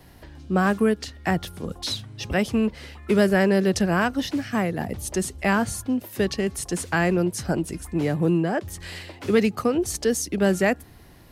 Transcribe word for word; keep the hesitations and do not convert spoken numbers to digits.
Margaret Atwood, sprechen über seine literarischen Highlights des ersten Viertels des einundzwanzigsten Jahrhunderts, über die Kunst des Übersetzens